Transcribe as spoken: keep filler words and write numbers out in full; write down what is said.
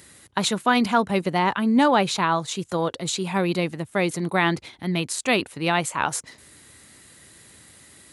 I shall find help over there, I know I shall, she thought as she hurried over the frozen ground and made straight for the ice house.